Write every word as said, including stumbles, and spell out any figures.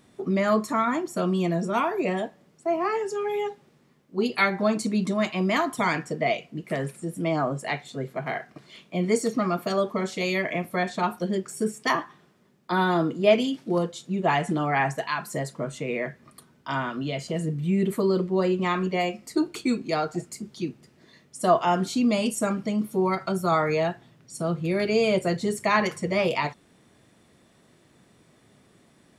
mail time. So me and Azaria, say hi, Azaria. We are going to be doing a mail time today because this mail is actually for her. And this is from a fellow crocheter and fresh off the hook sister, um, Yeti, which you guys know her as the Obsessed Crocheter. Um, yeah, she has a beautiful little boy, Yami Day. Too cute, y'all, just too cute. So um, she made something for Azaria. So here it is. I just got it today, actually.